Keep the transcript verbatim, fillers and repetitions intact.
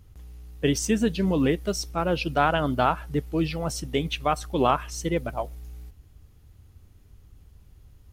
Precisa de muletas para ajudar a andar depois de um acidente vascular cerebral.